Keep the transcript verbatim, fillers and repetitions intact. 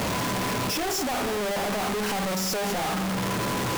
Here's what we know about Buhaber so far.